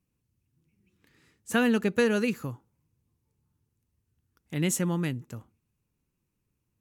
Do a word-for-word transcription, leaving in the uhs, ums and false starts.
¿Saben lo que Pedro dijo? En ese momento,